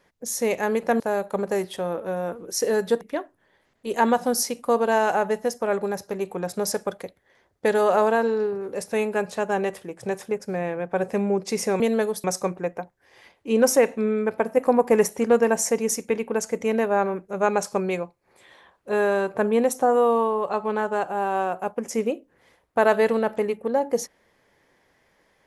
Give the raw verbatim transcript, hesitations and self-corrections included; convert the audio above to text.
Sí, a mí también, como te he dicho, eh, sí, eh, yo tipio y Amazon sí cobra a veces por algunas películas, no sé por qué. Pero ahora el- estoy enganchada a Netflix. Netflix me, me parece muchísimo, también me gusta más completa. Y no sé, mm, me parece como que el estilo de las series y películas que tiene va, va más conmigo. Eh, también he estado abonada a Apple T V para ver una película que se